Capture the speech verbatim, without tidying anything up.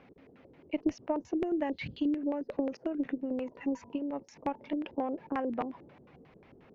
It is possible that he was also recognized as King of Scotland on Alba.